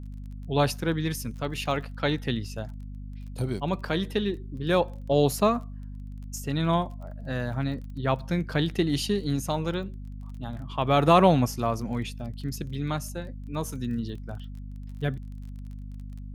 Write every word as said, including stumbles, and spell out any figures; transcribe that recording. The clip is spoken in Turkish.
ulaştırabilirsin. Tabii şarkı kaliteliyse. Tabii. Ama kaliteli bile olsa senin o e, hani yaptığın kaliteli işi insanların yani haberdar olması lazım o işten. Kimse bilmezse nasıl dinleyecekler? Ya